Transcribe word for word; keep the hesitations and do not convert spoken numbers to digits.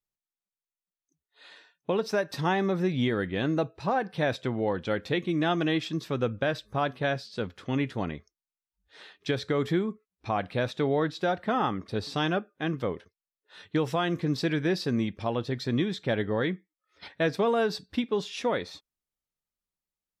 Well, it's that time of the year again. The Podcast Awards are taking nominations for the best podcasts of twenty twenty. Just go to podcast awards dot com to sign up and vote. You'll find Consider This in the Politics and News category, as well as People's Choice.